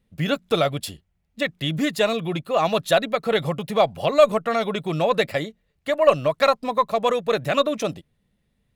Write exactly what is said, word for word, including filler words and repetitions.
ବିରକ୍ତ ଲାଗୁଛି ଯେ ଟିଭି ଚ୍ୟାନେଲଗୁଡ଼ିକ ଆମ ଚାରିପାଖରେ ଘଟୁଥିବା ଭଲ ଘଟଣାଗୁଡ଼ିକୁ ନ ଦେଖାଇ କେବଳ ନକାରାତ୍ମକ ଖବର ଉପରେ ଧ୍ୟାନ ଦଉଛନ୍ତି।